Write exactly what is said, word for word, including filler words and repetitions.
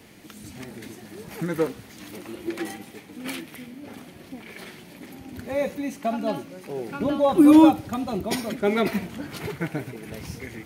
मैं तो Hey, please come down. Oh. Don't go up, don't go up. Come down, come down. Come, come.